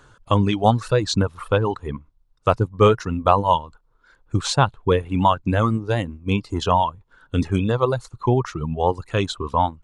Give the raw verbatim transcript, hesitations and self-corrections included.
Only one face never failed him, that of Bertrand Ballard, who sat where he might now and then meet his eye, and who never left the courtroom while the case was on.